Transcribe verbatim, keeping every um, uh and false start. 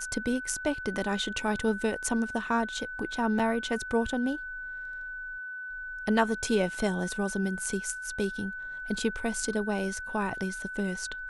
it's to be expected that I should try to avert some of the hardship which our marriage has brought on me?" Another tear fell as Rosamond ceased speaking, and she pressed it away as quietly as the first.